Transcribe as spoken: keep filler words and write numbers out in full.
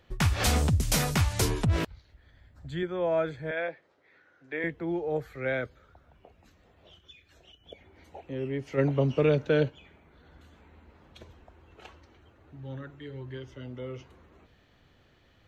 जी तो आज है डे टू ऑफ रैप। ये भी फ्रंट बम्पर रहता है, बोनट भी हो गया, फेंडर।